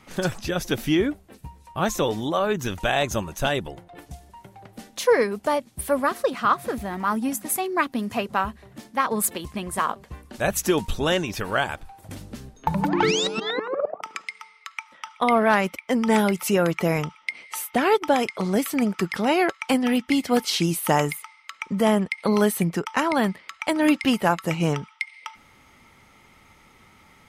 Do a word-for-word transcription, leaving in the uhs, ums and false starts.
Just a few? I saw loads of bags on the table. True, but for roughly half of them, I'll use the same wrapping paper. That will speed things up. That's still plenty to wrap. All right, now it's your turn. Start by listening to Claire and repeat what she says. Then listen to Alan and repeat after him.